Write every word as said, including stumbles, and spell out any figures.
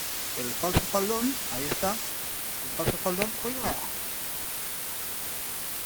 el falso faldón, ahí está, el falso faldón, oiga.